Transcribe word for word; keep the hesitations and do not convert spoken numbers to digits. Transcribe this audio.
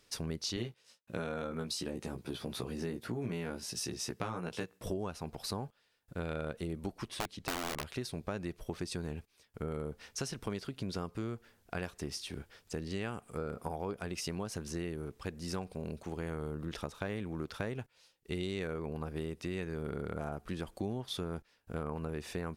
son métier, euh, même s'il a été un peu sponsorisé et tout, mais euh, c'est, c'est, c'est pas un athlète pro à cent pour cent. Euh, et beaucoup de ceux qui étaient à Berkeley sont pas des professionnels. Euh, ça, c'est le premier truc qui nous a un peu alerté, si tu veux. C'est-à-dire, euh, en re... Alexis et moi, ça faisait euh, près de dix ans qu'on couvrait euh, l'ultra trail ou le trail, et euh, on avait été euh, à plusieurs courses. Euh, on avait fait un